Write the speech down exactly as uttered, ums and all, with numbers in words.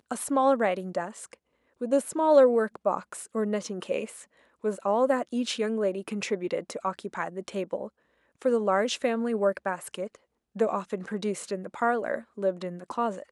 A small writing desk, with a smaller work box or knitting case, was all that each young lady contributed to occupy the table, for the large family work basket, though often produced in the parlor, lived in the closet.